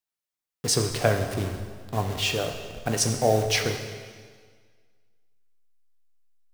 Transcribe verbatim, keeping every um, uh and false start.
It's a recurring theme on this show, and it's an old trick